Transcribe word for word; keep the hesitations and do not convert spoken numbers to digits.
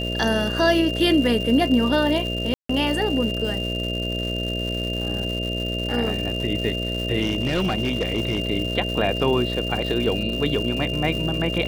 uh, hơi thiên về tiếng Nhật nhiều hơn ấy. Thế nghe rất là buồn cười. À, ừ. thì, thì thì nếu mà như vậy thì thì chắc là tôi sẽ phải sử dụng ví dụ như mấy mấy mấy cái